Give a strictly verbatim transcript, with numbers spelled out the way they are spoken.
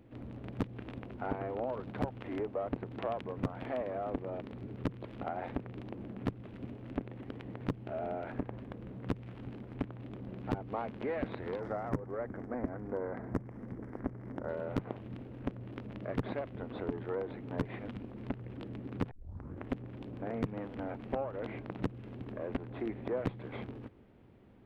I want to talk to you about the problem I have. Um, I, uh, I, my guess is I would recommend uh, uh, acceptance of his resignation. Name in uh, Fortis as the Chief Justice.